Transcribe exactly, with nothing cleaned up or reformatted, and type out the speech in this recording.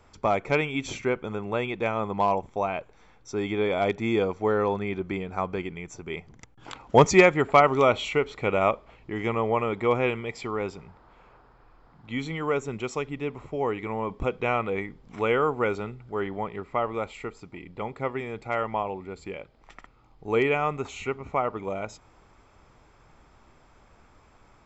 by cutting each strip and then laying it down in the model flat so you get an idea of where it'll need to be and how big it needs to be. Once you have your fiberglass strips cut out, you're going to want to go ahead and mix your resin. Using your resin just like you did before, you're going to want to put down a layer of resin where you want your fiberglass strips to be. Don't cover the entire model just yet. Lay down the strip of fiberglass